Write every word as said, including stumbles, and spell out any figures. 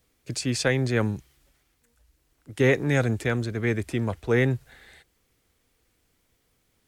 could see signs of him getting there in terms of the way the team are playing.